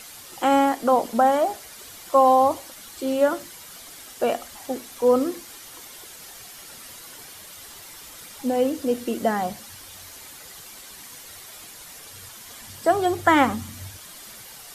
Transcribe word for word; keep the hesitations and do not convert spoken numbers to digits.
A độ B cô chia vẹo hụt cuốn lấy lấy bị đài chống những tàng